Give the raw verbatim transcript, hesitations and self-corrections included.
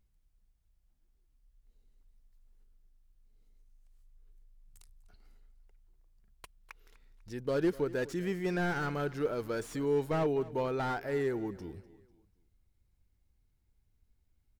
Dzigbɔɖiƒoteti vivi na amedzro eve siwo va wo gbɔ la eye woɖu.